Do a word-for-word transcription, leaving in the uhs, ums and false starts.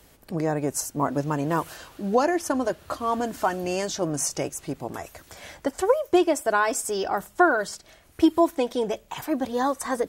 We got to get smart with money. Now, what are some of the common financial mistakes people make? The three biggest that I see are, first, people thinking that everybody else has a